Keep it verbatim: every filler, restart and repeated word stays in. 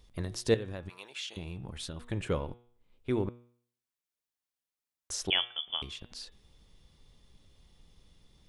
and instead of having any shame or self-control, he will patience.